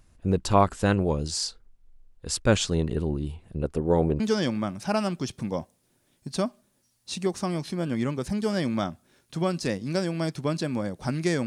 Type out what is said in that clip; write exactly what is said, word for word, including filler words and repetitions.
And the talk then was, especially in Italy and at the Roman. 생존의 욕망, 살아남고 싶은 거, 그렇죠? 식욕, 성욕, 수면욕 이런 거 생존의 욕망. 두 번째, 인간의 욕망의 두 번째 뭐예요? 관계 욕망.